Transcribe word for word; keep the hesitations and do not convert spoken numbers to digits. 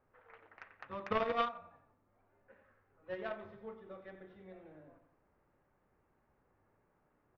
Do doja dhe jam i sigurt që do kem pëlqimin